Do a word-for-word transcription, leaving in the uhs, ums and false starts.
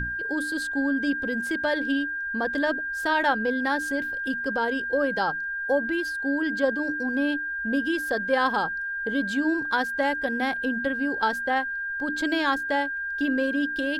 उस स्कूल दी प्रिंसिपल ही मतलब साढ़ा मिलना सिर्फ इक बारी होए दा ओह् बी स्कूल जदूं उ'नें मिगी सद्देआ हा रिज्यूम आस्तै कन्नै इंटरव्यू आस्तै पुच्छने आस्तै कि मेरी केह्